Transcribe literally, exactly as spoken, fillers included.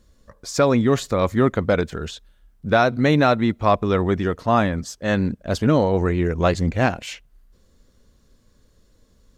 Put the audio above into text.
selling your stuff, your competitors, that may not be popular with your clients. And as we know over here, likes and cash.